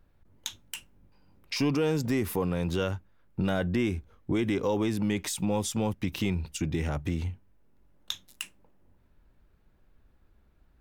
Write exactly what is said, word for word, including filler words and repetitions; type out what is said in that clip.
Children's Day for Naija na day wey dey always make small small pikin to dey happy.